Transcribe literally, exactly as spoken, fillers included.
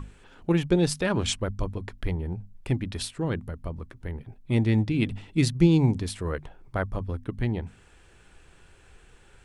What has been established by public opinion can be destroyed by public opinion, and indeed is being destroyed by public opinion.